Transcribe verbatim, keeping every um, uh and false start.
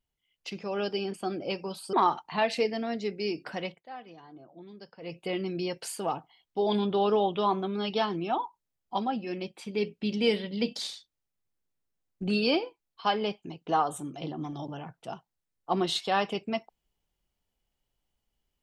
Çünkü orada insanın egosu ama her şeyden önce bir karakter yani onun da karakterinin bir yapısı var. Bu onun doğru olduğu anlamına gelmiyor ama yönetilebilirlik diye halletmek lazım eleman olarak da. Ama şikayet etmek